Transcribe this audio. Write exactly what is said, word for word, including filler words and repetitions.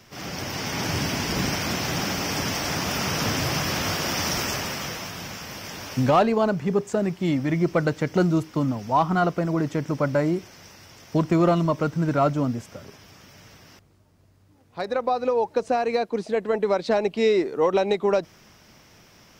గాలివాన భీభత్సానికి విరిగిపడ్డ చెట్లను చూస్తున్నాం. వాహనాలపైన కూడా చెట్లు పడ్డాయి. పూర్తి వివరాలను మా ప్రతినిధి రాజు అందిస్తారు. హైదరాబాద్లో ఒక్కసారిగా కురిసినటువంటి వర్షానికి రోడ్లన్నీ కూడా